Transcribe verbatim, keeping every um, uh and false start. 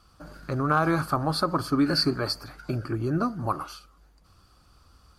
En un área famosa por su vida silvestre, incluyendo monos.